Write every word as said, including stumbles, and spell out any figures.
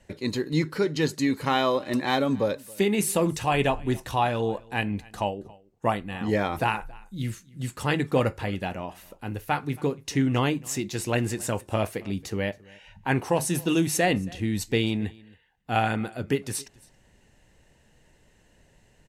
Inter- you could just do Kyle and Adam, but Finn is so tied up with Kyle and Cole right now yeah. that you've you've kind of got to pay that off. And the fact we've got two knights, it just lends itself perfectly to it. And Cross is the loose end, who's been um, a bit... Dist-